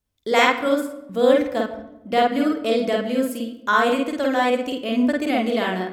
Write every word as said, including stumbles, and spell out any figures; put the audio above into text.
lacrosse world cup (W L W C) ആയിരത്തി തൊള്ളായിരത്തി എൺപത്തിരണ്ടിലാണ്